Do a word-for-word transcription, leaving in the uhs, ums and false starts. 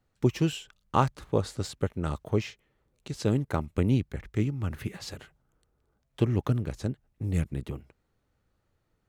بہٕ چھس اتھ فیصلس پیٹھ ناخوش ز سٲنۍ کمپنی پیٹھ پیٚیہ منفی اثر، تہٕ لوٗکن گژھن نیرنہٕ دِیُن۔